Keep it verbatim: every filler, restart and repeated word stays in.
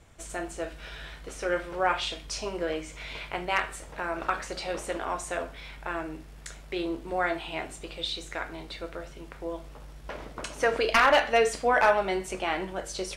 sense of this sort of rush of tinglies, and that's um, oxytocin also um, being more enhanced because she's gotten into a birthing pool. So if we add up those four elements again, let's just